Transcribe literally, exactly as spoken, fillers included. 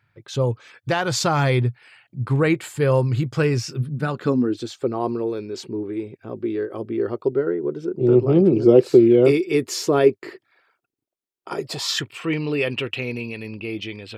So that aside, great film. He plays, Val Kilmer is just phenomenal in this movie. I'll be your, I'll be your Huckleberry. What is it? Mm-hmm, exactly. Yeah. It, it's like, I just supremely entertaining and engaging as a